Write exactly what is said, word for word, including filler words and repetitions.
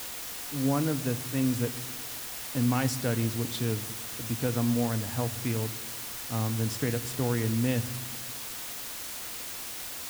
one of the things that in my studies, which is because I'm more in the health field um, than straight up story and myth,